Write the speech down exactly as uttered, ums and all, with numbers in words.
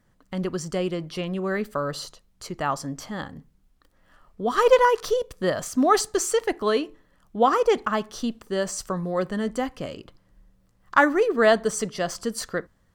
and it was dated January first, two thousand ten. Why did I keep this? More specifically, why did I keep this for more than a decade? I reread the suggested script